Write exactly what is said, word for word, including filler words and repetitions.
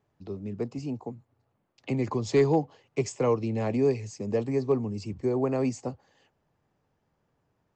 dos mil veinticinco, en el Consejo Extraordinario de Gestión del Riesgo del municipio de Buenavista,